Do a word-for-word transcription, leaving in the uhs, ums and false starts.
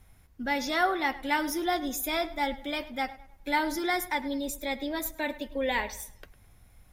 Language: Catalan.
Vegeu la clàusula disset del plec de clàusules administratives particulars.